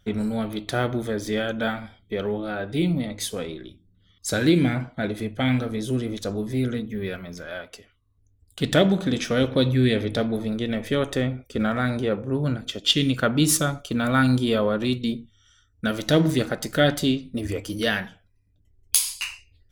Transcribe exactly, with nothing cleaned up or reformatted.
alinunua vitabu vya ziada vya lugha adhimu ya Kiswahili. Salima alivipanga vizuri vitabu vile juu ya meza yake. Kitabu kilichowekwa juu ya vitabu vingine vyote kina rangi ya bluu na cha chini kabisa kina rangi ya waridi na vitabu vya katikati ni vya kijani.